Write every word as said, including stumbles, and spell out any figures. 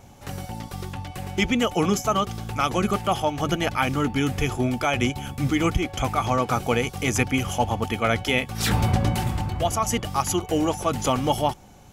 ইপিনে অনুষ্ঠানত নাগৰিকত্ব সংশোধনী আইনৰ বিৰুদ্ধে হুংকাৰ দি বিৰোধীক ঠকা হৰকা কৰে এজেপিৰ সভাপতিগৰাকীয়ে। পঁচাশীত আছুৰ ঔৰসত জন্ম হোৱা